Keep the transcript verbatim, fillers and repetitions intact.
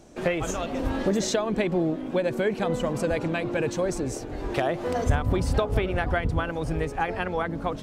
Peace. We're just showing people where their food comes from so they can make better choices. Okay. Now, if we stop feeding that grain to animals in this animal agriculture